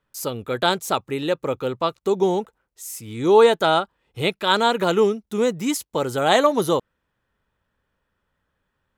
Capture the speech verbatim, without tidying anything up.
संकटांत सांपडिल्ल्या प्रकल्पाक तगोवंक C. E. ओ. येता हें कानार घालून तुवें दीस परजळायलो म्हजो.